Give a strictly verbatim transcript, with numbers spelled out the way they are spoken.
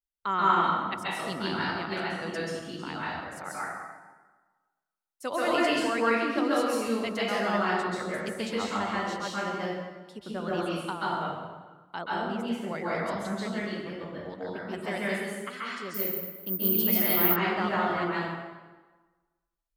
um, S S P mile, you know, and O T P mile codes are. So over the age four, you can go to the general language if the child has the capabilities of at least four-year-olds, or sometimes even a little bit older, because there is this active engagement in the mind without